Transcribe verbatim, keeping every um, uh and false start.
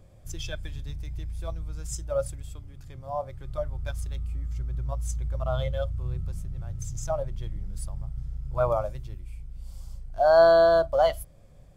S'échapper, j'ai détecté plusieurs nouveaux acides dans la solution de nutriments. Avec le temps, ils vont percer la cuve. Je me demande si le commandant Rainer pourrait posséder marines. Si ça, on l'avait déjà lu, il me semble. Ouais, ouais, on l'avait déjà lu. Euh, bref.